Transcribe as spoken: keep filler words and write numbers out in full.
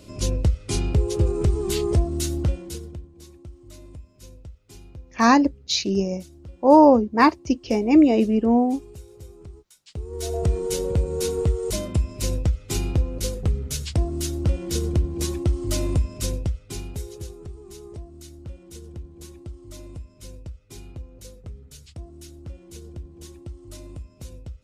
قلب چیه؟ اوی مرد تیکه نمیای بیرون؟